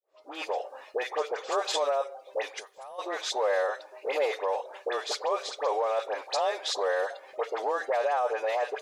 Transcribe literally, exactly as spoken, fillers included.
Weevil. They put the first one up in Trafalgar Square in April. They were supposed to put one up in Times Square, but the word got out and they had to